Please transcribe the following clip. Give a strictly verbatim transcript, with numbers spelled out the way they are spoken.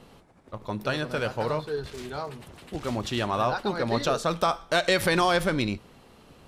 Los containers te dejo, bro. Uh, qué mochilla me ha dado. Uh, qué mocha. Salta. Eh, F, no, F mini.